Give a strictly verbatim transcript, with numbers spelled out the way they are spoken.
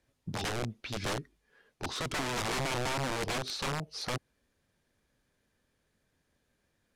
Braun Pivet, pour soutenir l'amendement numéro cent cinq.